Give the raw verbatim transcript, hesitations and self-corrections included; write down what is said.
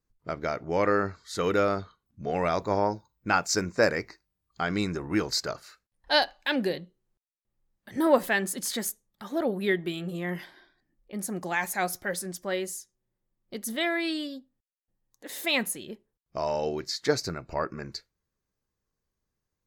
I've got water, soda, more alcohol. Not synthetic. I mean the real stuff. Uh, I'm good. No offense, it's just a little weird being here. In some glasshouse person's place. It's very... fancy. Oh, it's just an apartment.